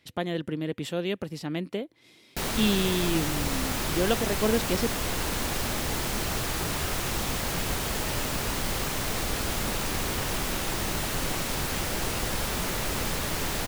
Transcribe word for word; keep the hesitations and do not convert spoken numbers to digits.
España del primer episodio, precisamente. Y yo lo que recuerdo es que ese...